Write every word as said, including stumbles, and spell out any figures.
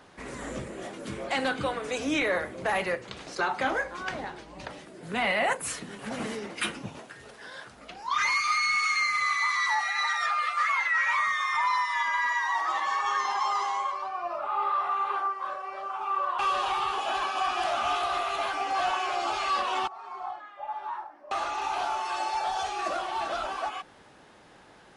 En dan komen we hier bij de slaapkamer. Oh ja. Met...